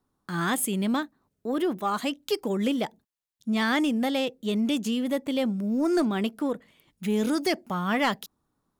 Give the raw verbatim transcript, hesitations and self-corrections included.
ആ സിനിമ ഒരു വഹയ്ക്ക് കൊള്ളില്ല. ഞാൻ ഇന്നലെ എന്റെ ജീവിതത്തിലെ മൂന്ന് മണിക്കൂർ വെറുതെ പാഴാക്കി.